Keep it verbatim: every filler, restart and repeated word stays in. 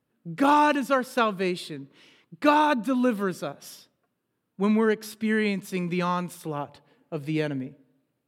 God is our salvation. God delivers us when we're experiencing the onslaught of the enemy.